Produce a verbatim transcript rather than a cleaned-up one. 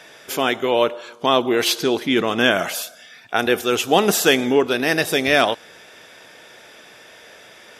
God while we're still here on earth. And if there's one thing more than anything else